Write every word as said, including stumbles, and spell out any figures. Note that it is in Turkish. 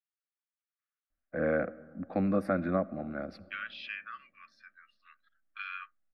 Ee, Bu konuda sence ne yapmam lazım? Ya şeyden bahsediyorsun. Ee,